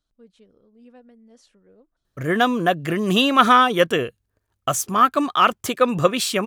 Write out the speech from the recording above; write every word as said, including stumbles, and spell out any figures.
ऋणं न गृह्णीमः यत् अस्माकं आर्थिकं भविष्यं